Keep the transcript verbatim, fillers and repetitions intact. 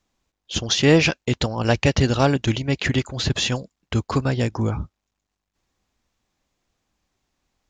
Son siège est en la cathédrale de l'Immaculée-Conception de Comayagua.